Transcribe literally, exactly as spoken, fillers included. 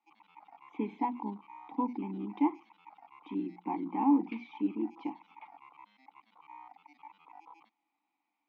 Se sako tro pleniĝas, ĝi baldaŭ disŝiriĝas.